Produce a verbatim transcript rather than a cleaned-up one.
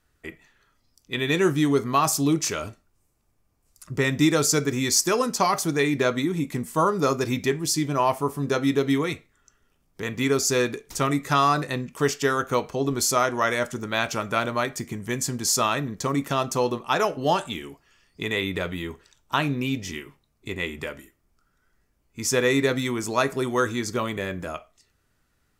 In an interview with Mas Lucha, Bandito said that he is still in talks with A E W. He confirmed, though, that he did receive an offer from W W E. Bandito said Tony Khan and Chris Jericho pulled him aside right after the match on Dynamite to convince him to sign, and Tony Khan told him, "I don't want you in A E W. I need you in A E W." He said A E W is likely where he is going to end up.